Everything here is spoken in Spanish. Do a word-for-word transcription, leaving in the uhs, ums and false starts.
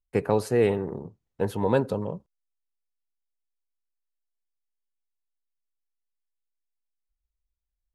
que cause en, en su momento, ¿no?